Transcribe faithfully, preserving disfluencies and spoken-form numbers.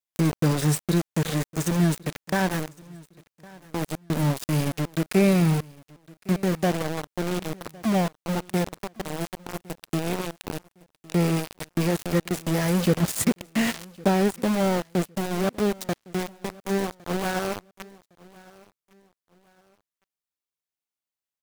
que los extraterrestres se me acercaran. Pues, no sé, yo creo que intentaría hablar con ellos como, como que que digas que sí hay, yo no sé, sabes, como pues te voy a aprovechar de otro lado.